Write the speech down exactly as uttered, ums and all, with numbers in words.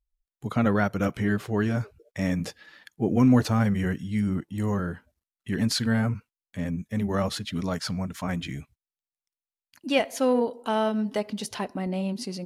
we'll kind of wrap it up here for you. And one more time, your you your your Instagram and anywhere else that you would like someone to find you. Yeah, so um, they can just type my name, Susan